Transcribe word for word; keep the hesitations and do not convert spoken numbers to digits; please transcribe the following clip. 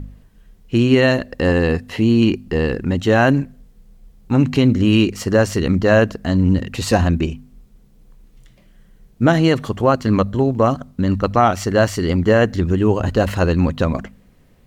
هي في مجال ممكن لسلاسل الإمداد أن تساهم به. ما هي الخطوات المطلوبة من قطاع سلاسل الإمداد لبلوغ أهداف هذا المؤتمر؟